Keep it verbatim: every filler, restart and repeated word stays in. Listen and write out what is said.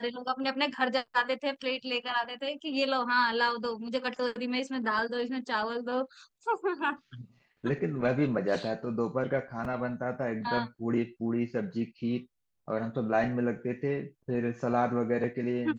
लोग अपने अपने घर जाते थे, प्लेट लेकर आते थे कि ये लो, हाँ लाओ, दो मुझे कटोरी में, इसमें दाल दो, इसमें चावल दो। लेकिन वह भी मजा था। तो दोपहर का खाना बनता था एकदम, हाँ। पूड़ी पूड़ी सब्जी खीर, और हम सब लाइन में लगते थे फिर सलाद वगैरह के लिए।